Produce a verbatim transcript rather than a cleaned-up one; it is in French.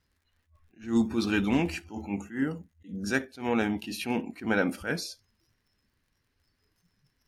Je vous poserai donc, pour conclure, exactement la même question que Madame Fraisse.